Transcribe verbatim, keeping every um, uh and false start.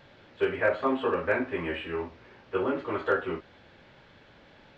So if you have some sort of venting issue, the lint's going to start to